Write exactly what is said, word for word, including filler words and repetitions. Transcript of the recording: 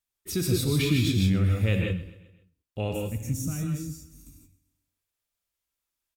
It's just association in your head of exercise